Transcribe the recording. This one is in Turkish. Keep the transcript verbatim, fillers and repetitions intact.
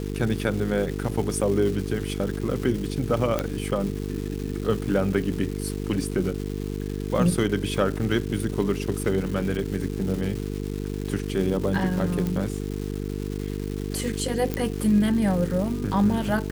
kendi kendime kafamı sallayabileceğim şarkılar benim için daha şu an ön planda gibi bu listede. Varsa öyle bir şarkın, rap müzik olur. Çok severim ben de rap müzik dinlemeyi. Türkçe, yabancı fark etmez. Türkçe rap pek dinlemiyorum ama rock